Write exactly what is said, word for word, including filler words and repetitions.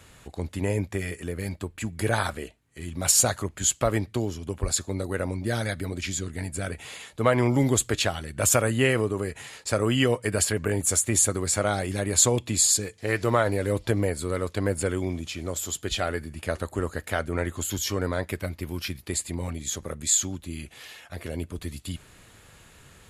continente l'evento più grave e il massacro più spaventoso dopo la seconda guerra mondiale. Abbiamo deciso di organizzare domani un lungo speciale da Sarajevo, dove sarò io, e da Srebrenica stessa, dove sarà Ilaria Sotis, e domani alle otto e mezzo, dalle otto e mezza alle undici, il nostro speciale dedicato a quello che accade, una ricostruzione ma anche tante voci di testimoni, di sopravvissuti, anche la nipote di Tito.